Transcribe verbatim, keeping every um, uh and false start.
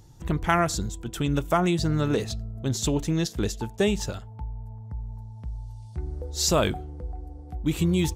comparisons between the values in the list when sorting this list of data. So, we can use